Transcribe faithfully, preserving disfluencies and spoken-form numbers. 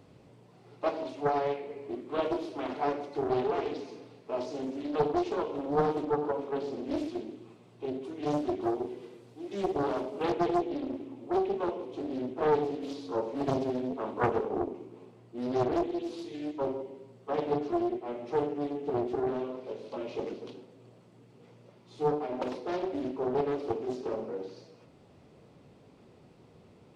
That is why it gladdens my heart to realize that since the inauguration of the World Igbo Conference in Houston in two years ago, Igbo have gradually been waking up to the imperatives of unity and brotherhood. We will really see of migratory and threatening territorial expansionism. So I must thank the conveners of this conference